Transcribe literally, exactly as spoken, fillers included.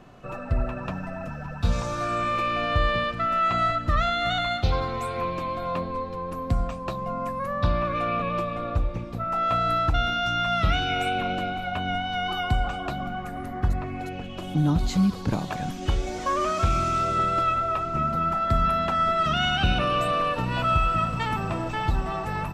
Noćni program.